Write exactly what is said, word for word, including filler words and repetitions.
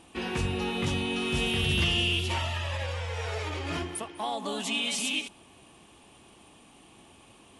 For all those years he